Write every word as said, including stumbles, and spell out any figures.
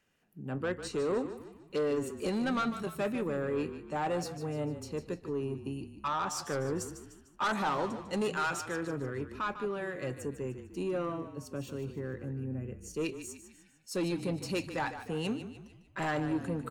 Number two is in the month of February, that is when typically the Oscars are held, and the Oscars are very popular. It's a big deal, especially here in the United States. So you can take that theme and you can